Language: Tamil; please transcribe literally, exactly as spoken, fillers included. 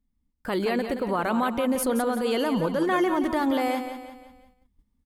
கல்யாணத்துக்கு வரமாட்டேன்னு சொன்னவங்க எல்லாம் முதல் நாளே வந்துட்டாங்களே.